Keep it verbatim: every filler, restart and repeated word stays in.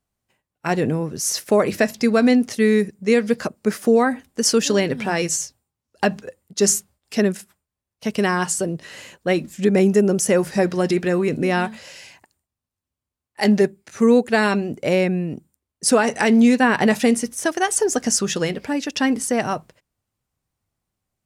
I don't know, it was forty, fifty women through their rec- before the social mm. enterprise, uh, just kind of kicking ass and like reminding themselves how bloody brilliant they are. And the programme, um, so I, I knew that, and a friend said, Sylvia, that sounds like a social enterprise you're trying to set up.